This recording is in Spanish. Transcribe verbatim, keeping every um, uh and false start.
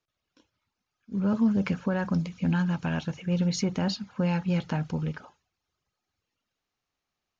Luego de que fuera acondicionada para recibir visitas fue abierta al público.